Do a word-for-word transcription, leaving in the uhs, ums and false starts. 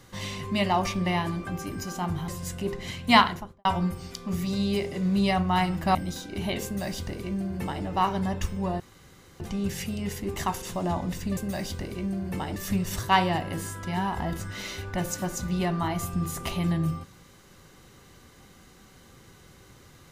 mir lauschen lernen und sie im Zusammenhang. Es geht ja einfach darum, wie mir mein Körper nicht helfen möchte in meine wahre Natur, die viel, viel kraftvoller und viel möchte in mein viel freier ist, ja, als das, was wir meistens kennen.